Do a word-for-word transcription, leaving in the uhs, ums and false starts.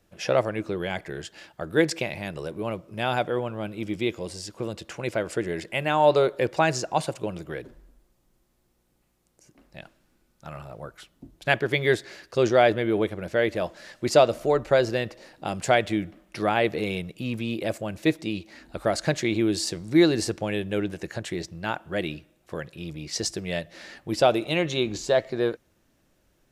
shut off our nuclear reactors. Our grids can't handle it. We want to now have everyone run E V vehicles. This is equivalent to twenty-five refrigerators. And now all the appliances also have to go into the grid. Yeah, I don't know how that works. Snap your fingers, close your eyes, maybe you'll wake up in a fairy tale. We saw the Ford president um, tried to drive an E V F one fifty across country. He was severely disappointed and noted that the country is not ready for an E V system yet. We saw the energy executive